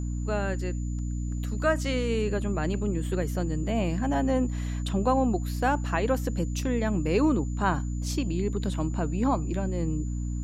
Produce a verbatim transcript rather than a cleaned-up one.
이제 두 가지가 좀 많이 본 뉴스가 있었는데, 하나는 정광훈 목사 바이러스 배출량 매우 높아 십이 일부터 전파 위험이라는